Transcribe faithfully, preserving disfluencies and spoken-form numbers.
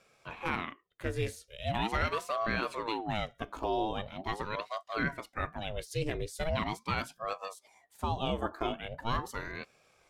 Because he's, he's usually with the coal and doesn't really hit the surface properly. We see him, he's sitting on his desk with his full overcoat and gloves on.